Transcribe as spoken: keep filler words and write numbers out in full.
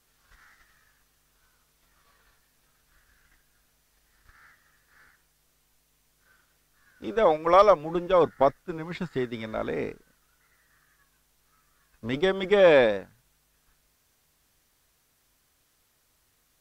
இதை உங்களால் முடிஞ்ச ஒரு பத்து நிமிஷம் செய்தீங்கன்னாலே மிக மிக